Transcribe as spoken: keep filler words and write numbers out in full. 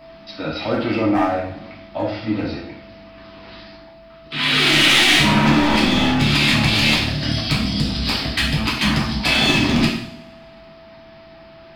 Das Heute-Journal. Auf Wiedersehen.